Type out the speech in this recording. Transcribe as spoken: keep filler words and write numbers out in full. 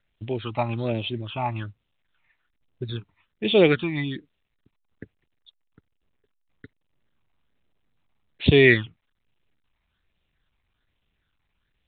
posso stare in moda sui anni. Eso es lo que estoy. Sí,